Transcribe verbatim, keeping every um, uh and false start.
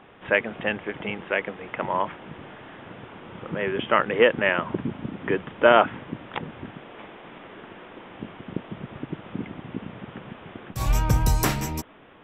seconds, ten, fifteen seconds, and come off. But maybe they're starting to hit now. Good stuff.